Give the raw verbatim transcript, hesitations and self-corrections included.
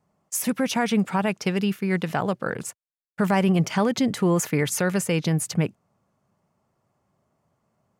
supercharging productivity for your developers, providing intelligent tools for your service agents to make